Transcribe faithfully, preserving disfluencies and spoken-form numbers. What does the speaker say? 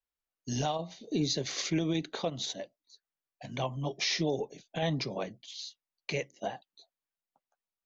Love is a fluid concept, and I'm not sure if androids get that.